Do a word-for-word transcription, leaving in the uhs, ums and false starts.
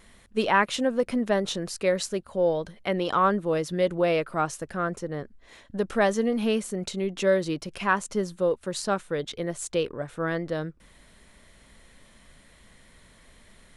The action of the convention scarcely cold, and the envoys midway across the continent, the president hastened to New Jersey to cast his vote for suffrage in a state referendum.